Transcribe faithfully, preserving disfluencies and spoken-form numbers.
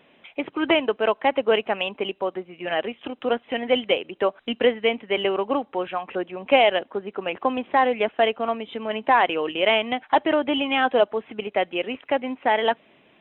Escludendo però categoricamente l'ipotesi di una ristrutturazione del debito, il presidente dell'Eurogruppo Jean-Claude Juncker, così come il commissario agli affari economici e monetari Olli Rehn, ha però delineato la possibilità di riscadenzare la